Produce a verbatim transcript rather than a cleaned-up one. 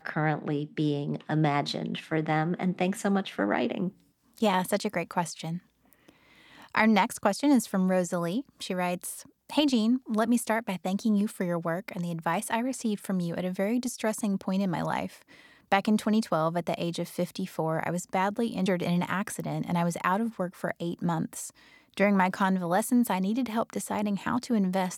currently being imagined for them? And thanks so much for writing. Yeah, such a great question. Our next question is from Rosalie. She writes, "Hey, Jean, let me start by thanking you for your work and the advice I received from you at a very distressing point in my life. Back in twenty twelve, at the age of fifty-four, I was badly injured in an accident and I was out of work for eight months. During my convalescence, I needed help deciding how to invest